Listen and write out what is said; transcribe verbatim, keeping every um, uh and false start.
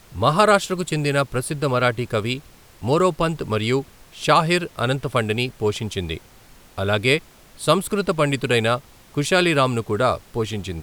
మహారాష్ట్రకు చెందిన ప్రసిద్ధ మరాఠీ కవి మోరోపంత్ మరియు షాహిర్ అనంతఫండిని పోషించింది, అలాగే సంస్కృత పండితుడైన కుశాలీరామ్ను కూడా పోషించింది.